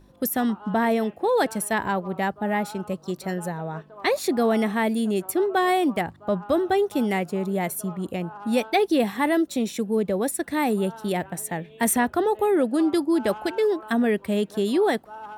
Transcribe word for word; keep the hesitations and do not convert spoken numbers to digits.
kusan bayan kowace sa'a guda farashin take canzawa. An shiga wani hali ne tun bayan da Babban Bankin Najeriya C B N ya ɗage haramcin shigo da wasu kayayyaki a ƙasar a sakamakon rugundugu da kuɗin Amurka yake yi wa